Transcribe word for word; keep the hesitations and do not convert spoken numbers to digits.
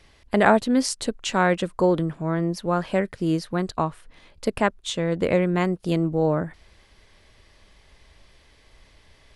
And Artemis took charge of golden horns, while Heracles went off to capture the Erymanthian boar.